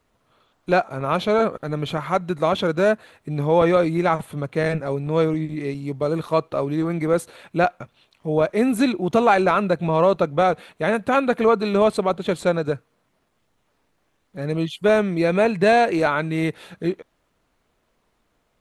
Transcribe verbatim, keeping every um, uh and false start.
لا انا عشرة، انا مش هحدد العشرة ده ان هو ي- يلعب في مكان، او ان هو ي- يبقى ليه الخط او ليه وينج بس. لا، هو انزل وطلع اللي عندك، مهاراتك بقى. يعني انت عندك الواد اللي هو سبعتاشر سنة ده، يعني مش فاهم يامال ده يعني.